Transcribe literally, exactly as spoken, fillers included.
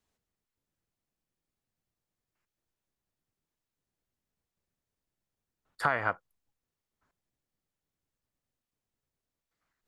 ใช่ครับ